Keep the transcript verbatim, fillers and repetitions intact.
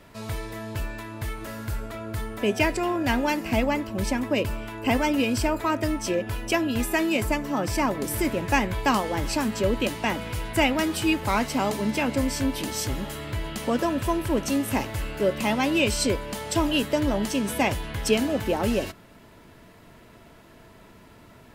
北加州南湾台湾同乡会台湾元宵花灯节将于三月三号下午四点半到晚上九点半，在湾区华侨文教中心举行。活动丰富精彩，有台湾夜市、创意灯笼竞赛、节目表演。